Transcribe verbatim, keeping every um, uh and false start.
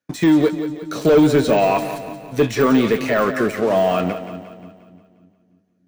two closes off the journey the characters were on